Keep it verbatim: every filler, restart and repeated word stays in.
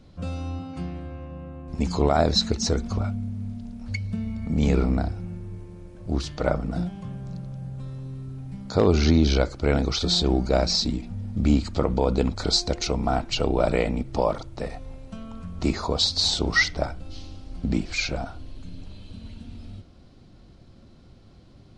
Nikolajevska crkva, mirna, uspravna, kao žižak pre nego što se ugasi bik proboden krstačom mača u areni porte, tihost sušta, bivša.